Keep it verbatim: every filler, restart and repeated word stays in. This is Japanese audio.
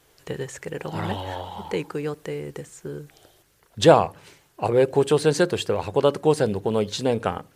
手ですけれどもね、持っていく予定です。じゃあ安倍校長先生としては函館高専のこのいちねんかん